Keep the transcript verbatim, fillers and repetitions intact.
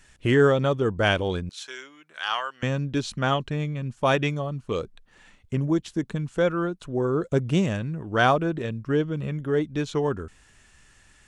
Here another battle ensued, our men dismounting and fighting on foot, in which the Confederates were again routed and driven in great disorder.